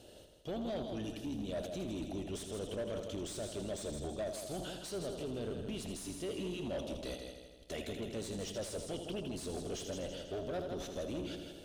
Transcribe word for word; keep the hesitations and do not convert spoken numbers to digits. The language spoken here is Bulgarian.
По-малко ликвидни активи, които според Робърт Кийосаки носят богатство, са например бизнесите и имотите. Тъй като тези неща са по-трудни за обръщане обратно в пари,